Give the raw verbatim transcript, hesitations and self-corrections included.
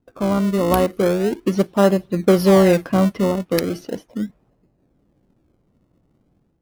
Columbia Library is a part of the Brazoria County Library System.